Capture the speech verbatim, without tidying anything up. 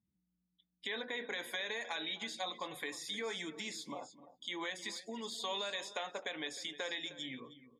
Kelkaj prefere aliĝis al konfesio judisma, kiu estis unusola restanta permesita religio.